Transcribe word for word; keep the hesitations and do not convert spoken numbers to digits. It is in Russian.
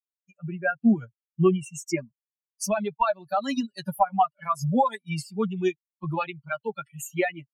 и аббревиатура, но не система. С вами Павел Каныгин, это формат разбора, и сегодня мы поговорим про то, как россияне